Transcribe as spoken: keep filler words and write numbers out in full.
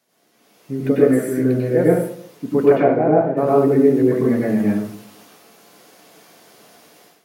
Newtonek zioen legez, ipotxarra da eta daude egin lepoen gainean.